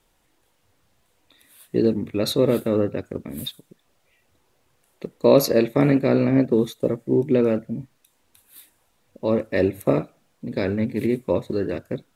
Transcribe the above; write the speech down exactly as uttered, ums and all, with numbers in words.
इधर प्लस हो रहा था, उधर जाकर माइनस हो गया। तो कॉस अल्फा निकालना है तो उस तरफ रूट लगा दूँ, और अल्फा निकालने के लिए कॉस उधर जाकर